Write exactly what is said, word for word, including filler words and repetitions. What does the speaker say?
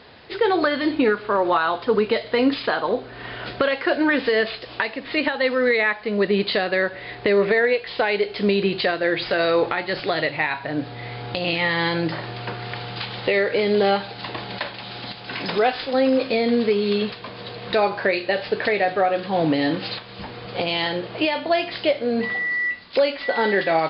He's going to live in here for a while till we get things settled. But I couldn't resist. I could see how they were reacting with each other. They were very excited to meet each other, so I just let it happen. And they're in the wrestling in the dog crate. That's the crate I brought him home in. And yeah, Blake's getting Blake's the underdog.